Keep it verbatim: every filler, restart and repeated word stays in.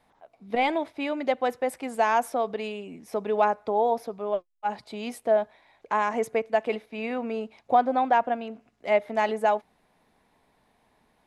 Vendo o filme, depois pesquisar sobre, sobre o ator, sobre o artista, a respeito daquele filme. Quando não dá para mim é, finalizar o